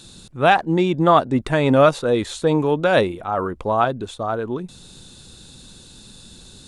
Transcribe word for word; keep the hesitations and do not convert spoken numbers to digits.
"That need not detain us a single day," I replied decidedly.